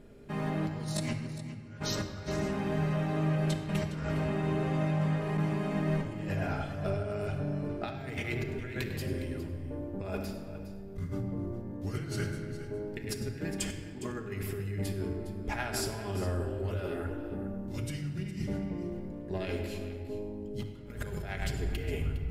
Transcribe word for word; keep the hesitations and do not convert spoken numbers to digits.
Yeah, uh, I hate to break it to you, but... What is it? It's a bit too early for you to pass on or whatever. What do you mean? Like, you gotta go back to the game.